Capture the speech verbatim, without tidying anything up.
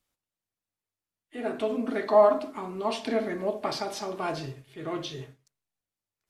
Era tot un record al nostre remot passat salvatge, ferotge.